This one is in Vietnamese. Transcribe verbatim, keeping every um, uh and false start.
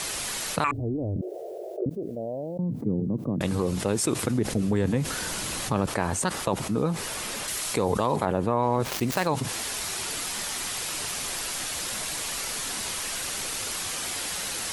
Tao thấy là ví dụ nó kiểu nó còn ảnh hưởng tới sự phân biệt vùng miền ấy, hoặc là cả sắc tộc nữa. Kiểu đó có phải là do chính sách không?